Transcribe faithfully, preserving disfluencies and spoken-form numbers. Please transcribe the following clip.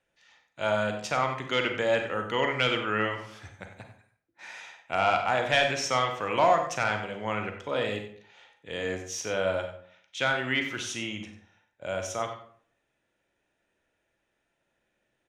Uh, tell him to go to bed or go in another room. uh, I've had this song for a long time and I wanted to play it. It's uh, Johnny Reefer Seed uh, song